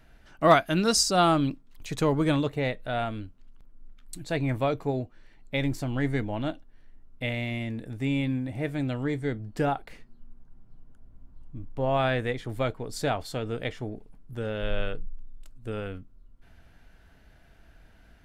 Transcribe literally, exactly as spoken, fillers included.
All right, in this um, tutorial, we're going to look at um, taking a vocal, adding some reverb on it, and then having the reverb duck by the actual vocal itself. So the actual the the